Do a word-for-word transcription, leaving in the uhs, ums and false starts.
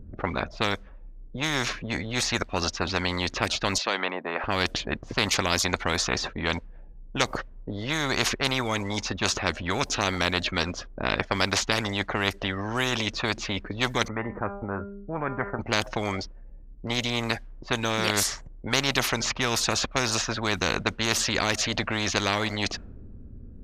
from that. So you've, you you see the positives. I mean, you touched on so many there, how it, it's centralizing the process for you. And look, you, if anyone, need to just have your time management, uh, if I'm understanding you correctly, really to a T, because you've got many customers all on different platforms, needing to know yes. many different skills. So I suppose this is where the, the B S c I T degree is allowing you to